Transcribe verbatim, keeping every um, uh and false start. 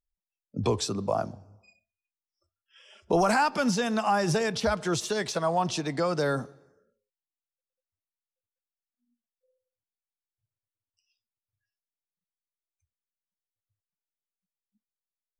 the books of the Bible. But what happens in Isaiah chapter six, and I want you to go there.